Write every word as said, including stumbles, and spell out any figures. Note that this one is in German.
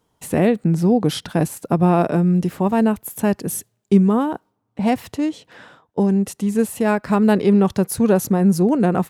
selten so gestresst, aber ähm, die Vorweihnachtszeit ist immer heftig. Und dieses Jahr kam dann eben noch dazu, dass mein Sohn dann auf